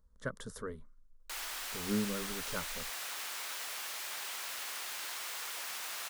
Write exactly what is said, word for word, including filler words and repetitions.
Chapter three. The Room Over the Chapel.